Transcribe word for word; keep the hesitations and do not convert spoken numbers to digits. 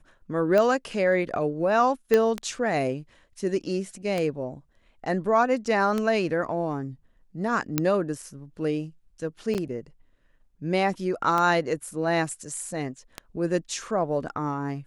Marilla carried a well-filled tray to the east gable and brought it down later on, not noticeably depleted. Matthew eyed its last ascent with a troubled eye.